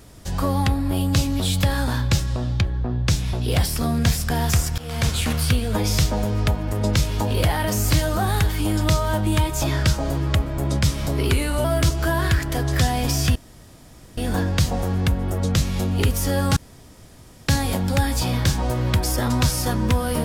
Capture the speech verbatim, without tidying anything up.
И не мечтала, я словно в сказке очутилась. Я расцвела в его объятиях, в его руках такая сила. И целое платье само собой